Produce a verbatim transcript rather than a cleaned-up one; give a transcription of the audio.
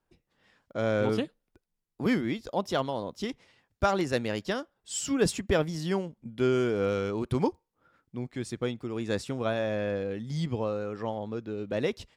Euh, entier ? Oui, oui, oui, entièrement en entier, par les Américains, sous la supervision de euh, Otomo. Donc, euh, c'est pas une colorisation vraie, euh, libre, euh, genre en mode euh, Balek.